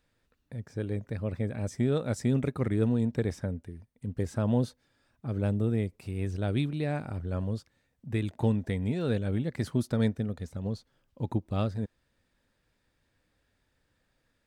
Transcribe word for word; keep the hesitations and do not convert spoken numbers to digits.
Excelente, Jorge. Ha sido, ha sido un recorrido muy interesante. Empezamos hablando de qué es la Biblia, hablamos del contenido de la Biblia, que es justamente en lo que estamos ocupados en